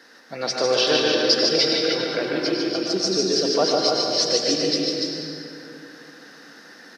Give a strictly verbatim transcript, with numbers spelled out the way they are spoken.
Она стала жертвой бесконечных кровопролитий, отсутствия безопасности, нестабильности.